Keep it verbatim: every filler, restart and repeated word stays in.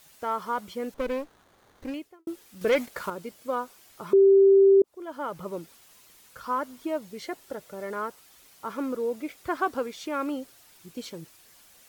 सप्ताहाभ्यन्तरे क्रीतं bread खादित्वा अहं व्याकुलः अभवम्। खाद्यविषप्रकरणात् अहं रोगिष्ठः भविष्यामि इति शङ्का।